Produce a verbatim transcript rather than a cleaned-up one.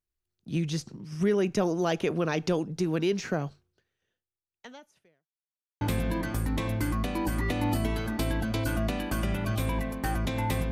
You just really don't like it when I don't do an intro. And that's fair.